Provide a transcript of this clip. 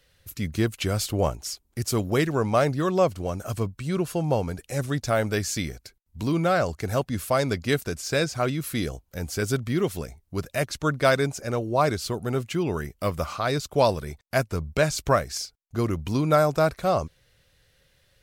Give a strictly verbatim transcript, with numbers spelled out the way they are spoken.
If you give just once, it's a way to remind your loved one of a beautiful moment every time they see it. Blue Nile can help you find the gift that says how you feel and says it beautifully, with expert guidance and a wide assortment of jewelry of the highest quality at the best price. Go to Blue Nile dot com.